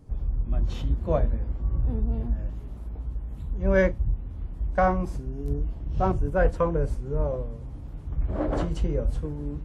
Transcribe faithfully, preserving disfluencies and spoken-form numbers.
蛮奇怪的。嗯哼。因为当时当时在冲的时候，机器有出